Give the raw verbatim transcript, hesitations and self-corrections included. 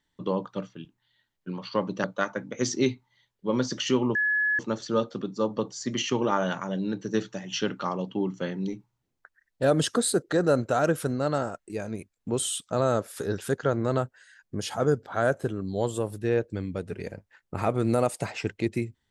أكتر في ال في المشروع بتاع بتاعتك، بحيث إيه، تبقى ماسك شغل وفي نفس الوقت بتضبّط تسيب الشغل على على إن أنت تفتح الشركة على طول، فاهمني؟ هي مش قصة كده، انت عارف ان انا يعني بص، انا في الفكرة ان انا مش حابب حياة الموظف ديت من بدري. يعني انا حابب ان انا افتح شركتي